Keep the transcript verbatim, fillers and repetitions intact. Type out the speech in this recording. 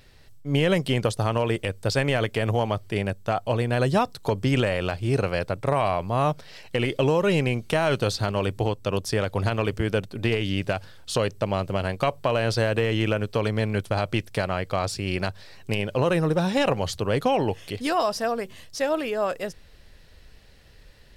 Mielenkiintoistahan oli, että sen jälkeen huomattiin, että oli näillä jatkobileillä hirveätä draamaa. Eli Loreenin käytöshän oli puhuttanut siellä, kun hän oli pyytänyt D J:tä soittamaan tämän hänen kappaleensa ja D J:llä nyt oli mennyt vähän pitkän aikaa siinä. Niin Loreen oli vähän hermostunut, eikö ollutkin? Joo, se oli, se oli joo. Ja